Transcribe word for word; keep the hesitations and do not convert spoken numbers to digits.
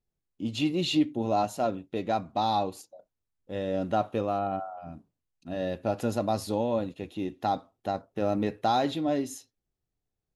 e dirigir por lá, sabe? Pegar balsa, é, andar pela, é, pela Transamazônica, que tá, tá pela metade, mas